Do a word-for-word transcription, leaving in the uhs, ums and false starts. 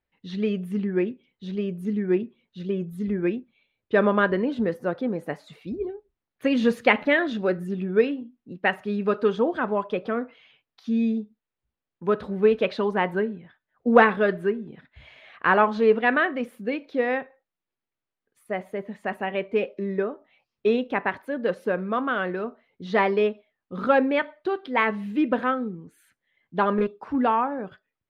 Je l'ai dilué, je l'ai dilué, je l'ai dilué. Puis à un moment donné, je me suis dit, OK, mais ça suffit, là. Tu sais, jusqu'à quand je vais diluer? Parce qu'il va toujours avoir quelqu'un qui va trouver quelque chose à dire ou à redire. Alors, j'ai vraiment décidé que ça, ça s'arrêtait là et qu'à partir de ce moment-là, j'allais remettre toute la vibrance dans mes couleurs